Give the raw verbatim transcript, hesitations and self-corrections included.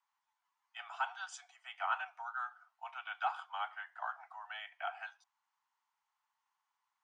Im Handel sind die veganen Burger unter der Dachmarke Garden Gourmet erhältlich.